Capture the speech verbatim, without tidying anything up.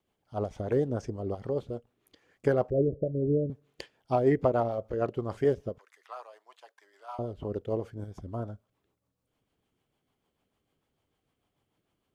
a Las Arenas y Malvarrosa, que la playa está muy bien ahí para pegarte una fiesta, porque claro, hay mucha actividad, sobre todo los fines de semana.